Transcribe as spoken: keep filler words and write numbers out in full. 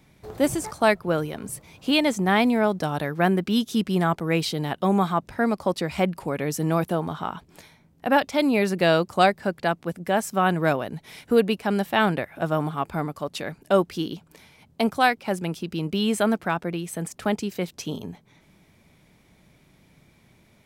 This is Clark Williams. He and his nine-year-old daughter run the beekeeping operation at Omaha Permaculture headquarters in North Omaha. About ten years ago, Clark hooked up with Gus Von Rowan, who would become the founder of Omaha Permaculture, O P. And Clark has been keeping bees on the property since twenty fifteen.